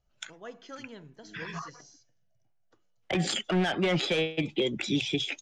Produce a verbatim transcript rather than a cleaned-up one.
Well, why are you killing him? That's racist. I, I'm not gonna say it's good because he's just